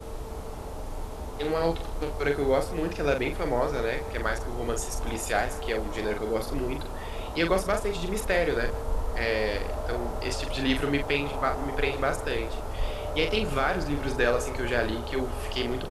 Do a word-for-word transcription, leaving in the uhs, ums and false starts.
Tem uma autora que eu gosto muito, que ela é bem famosa, né? Que é mais por romances policiais, que é um gênero que eu gosto muito. E eu gosto bastante de mistério, né? É, então, esse tipo de livro me prende, me prende bastante. E aí tem vários livros dela, assim, que eu já li, que eu fiquei muito